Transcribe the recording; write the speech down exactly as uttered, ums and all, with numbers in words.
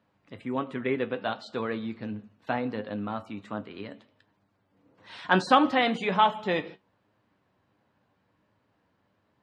If you want to read about that story, you can find it in Matthew twenty-eight. And sometimes you have to